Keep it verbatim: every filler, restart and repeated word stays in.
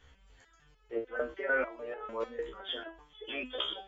Se plantea la unidad de modelo allá.